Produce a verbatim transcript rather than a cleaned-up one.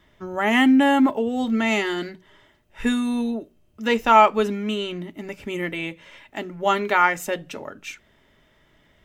random old man who they thought was mean in the community, and one guy said George.